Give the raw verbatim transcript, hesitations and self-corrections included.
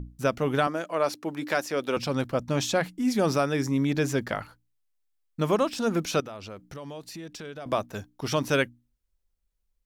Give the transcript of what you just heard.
za programy oraz publikacje o odroczonych płatnościach i związanych z nimi ryzykach. Noworoczne wyprzedaże, promocje czy rabaty kuszące